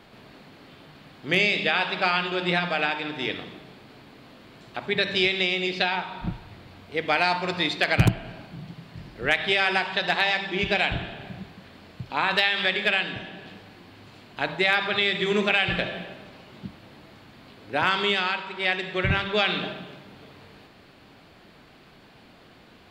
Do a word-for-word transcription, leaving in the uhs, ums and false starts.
මේ ජාතික ආණ්ඩුව දිහා බලාගෙන තියෙනවා. අපිට තියෙන ඒ නිසා ඒ බලාපොරොත්තු ඉෂ්ට කරන්න. රැකියා ලක්ෂ දහයක් බිහි කරන්න. ආදායම් වැඩි කරන්න. අධ්‍යාපනය දියුණු කරන්න. ග්‍රාමීය ආර්ථිකය යලිත් ගොඩනංවන්න.